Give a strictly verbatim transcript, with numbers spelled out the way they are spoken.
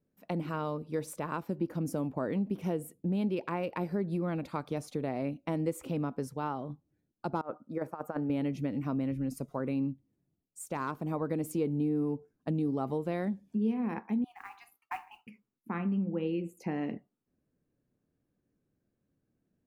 and how your staff have become so important. Because Mandy, I, I heard you were on a talk yesterday, and this came up as well, about your thoughts on management and how management is supporting staff and how we're going to see a new a new level there. Yeah. I mean, I just, I think finding ways to